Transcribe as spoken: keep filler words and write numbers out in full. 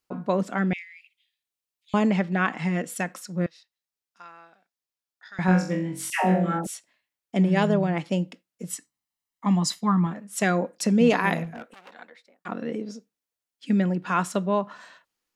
both are married. One have not had sex with uh, her husband in seven months, and the other one, I think, it's almost four months. So to me, I don't even understand how that is humanly possible.